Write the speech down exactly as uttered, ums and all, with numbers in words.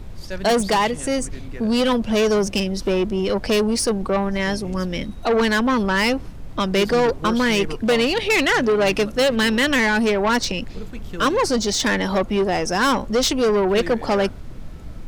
Us goddesses, we, we don't play those games, baby. Okay, we some grown ass women. Uh, when I'm on live on Bigo, I'm like, but you hear now, dude. Like if my men are out here watching, I'm also just trying to help you guys out. This should be a little wake up call. Like,